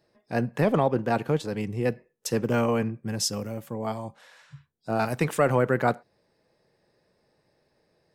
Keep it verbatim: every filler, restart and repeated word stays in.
And they haven't all been bad coaches. I mean, he had Thibodeau in Minnesota for a while. Uh, I think Fred Hoiberg got